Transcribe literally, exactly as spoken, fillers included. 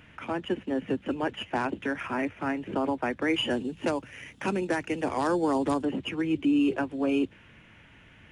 consciousness, it's a much faster, high, fine, subtle vibration. So coming back into our world, all this three D of weight,